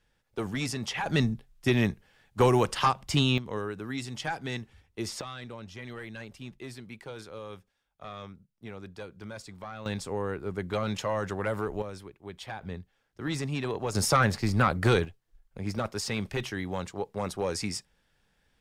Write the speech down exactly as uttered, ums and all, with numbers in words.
The reason Chapman didn't go to a top team, or the reason Chapman is signed on January nineteenth, isn't because of um, you know the d- domestic violence or the, the gun charge or whatever it was with, with Chapman. The reason he wasn't signed is because he's not good. Like, he's not the same pitcher he once once was. He's